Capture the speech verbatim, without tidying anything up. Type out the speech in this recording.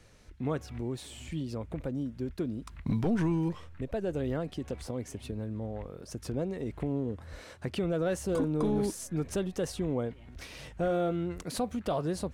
Moi Thibaut, suis en compagnie de Tony. Bonjour. Mais pas d'Adrien qui est absent exceptionnellement euh, cette semaine et qu'on, à qui on adresse euh, nos, nos, notre salutation. Ouais. Euh, sans plus tarder, sans